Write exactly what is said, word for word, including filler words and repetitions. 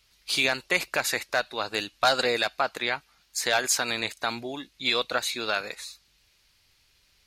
Gigantescas estatuas del Padre de la Patria se alzan en Estambul y otras ciudades.